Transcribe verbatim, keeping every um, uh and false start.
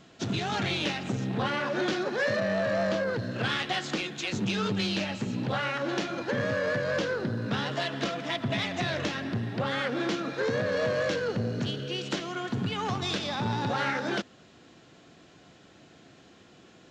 Furious, wahoo-hoo. Riders, futures, dubious, wahoo-hoo. Mother goat had better run, wahoo-hoo. T T's churros, furious, wahoo.